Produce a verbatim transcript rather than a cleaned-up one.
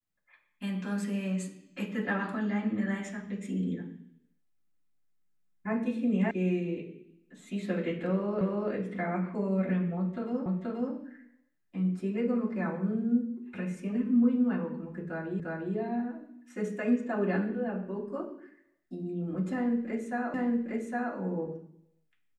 Entonces, este trabajo online me da esa flexibilidad. Ah, qué genial. Que sí, sobre todo el trabajo remoto, remoto en Chile como que aún recién es muy nuevo, como que todavía, todavía se está instaurando de a poco y muchas empresas, muchas empresas o